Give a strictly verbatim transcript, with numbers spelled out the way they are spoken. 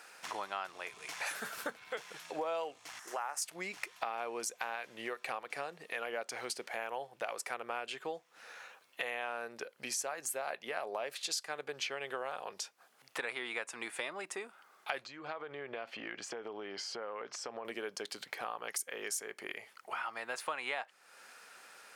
going on lately? Well, last week I was at New York Comic Con and I got to host a panel. That was kind of magical. And besides that, yeah, life's just kind of been churning around. Did I hear you got some new family too? I do have a new nephew, to say the least, so it's someone to get addicted to comics ASAP. Wow, man, that's funny, yeah.